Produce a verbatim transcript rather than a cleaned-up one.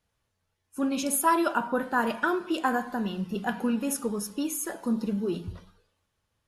Fu necessario apportare ampi adattamenti, a cui il vescovo Spies contribuì.